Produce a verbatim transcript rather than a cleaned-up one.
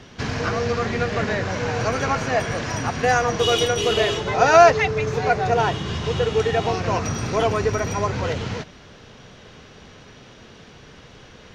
আনন্দকর মিলন করবে বুঝতে পারছেন আপনি আনন্দকর মিলন করবেন এই সুপার খেলায় পুতের গড়িটা বন্ধ গরম হয়ে যাবে খাবার পরে